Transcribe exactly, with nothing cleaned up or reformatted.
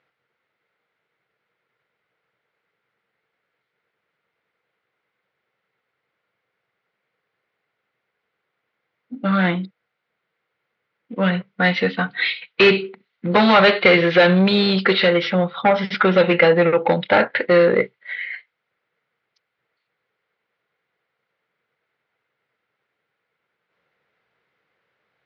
Ouais. Ouais, ouais, c'est ça. Et bon, avec tes amis que tu as laissés en France, est-ce que vous avez gardé le contact? Heu,